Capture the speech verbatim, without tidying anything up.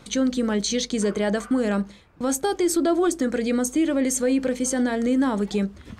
Девчонки и мальчишки из отрядов мэра. Хвостатые с удовольствием продемонстрировали свои профессиональные навыки.